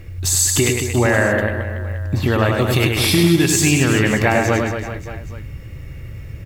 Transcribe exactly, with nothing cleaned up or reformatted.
skit where you're like, okay, cue the scenery, and the guy's like